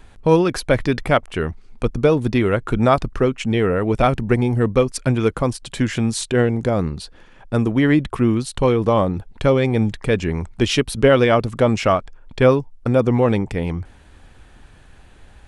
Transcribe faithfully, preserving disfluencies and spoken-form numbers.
Hull expected capture, but the Belvidera could not approach nearer without bringing her boats under the Constitution's stern guns, and the wearied crews toiled on, towing and kedging, the ships barely out of gunshot, till another morning came.